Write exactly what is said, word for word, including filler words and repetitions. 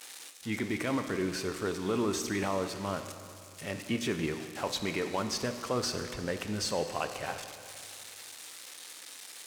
You can become a producer for as little as three dollars a month, and each of you helps me get one step closer to making the Soul Podcast.